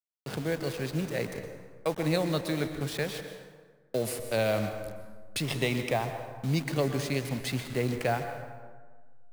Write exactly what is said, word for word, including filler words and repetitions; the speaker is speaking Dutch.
Wat gebeurt als we het niet eten? Ook een heel natuurlijk proces. Of uh, psychedelica, microdoseren van psychedelica.